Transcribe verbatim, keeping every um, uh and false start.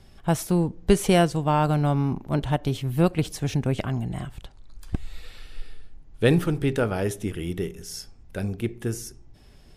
hast du bisher so wahrgenommen und hat dich wirklich zwischendurch angenervt? Wenn von Peter Weiß die Rede ist, dann gibt es